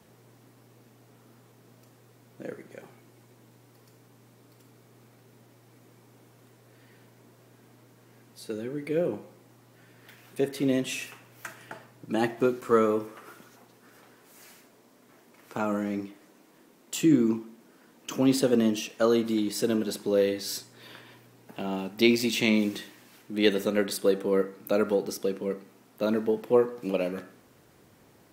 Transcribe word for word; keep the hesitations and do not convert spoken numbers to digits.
There we go. So there we go. fifteen inch MacBook Pro powering two twenty-seven inch L E D cinema displays, uh, daisy chained via the Thunder display port, Thunderbolt display port, Thunderbolt port, whatever.